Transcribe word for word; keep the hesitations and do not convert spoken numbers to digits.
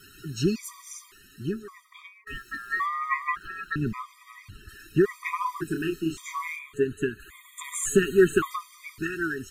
Jesus, you were you're to make these into set yourself better and